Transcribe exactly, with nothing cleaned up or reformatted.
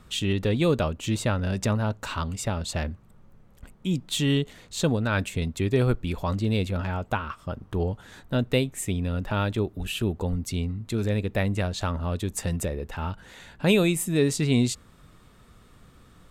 时的诱导之下呢，将他扛下山。一只圣伯纳犬绝对会比黄金猎犬还要大很多。那 Daisy 呢，它就五十五公斤，就在那个担架上，然后就承载着它。很有意思的事情是，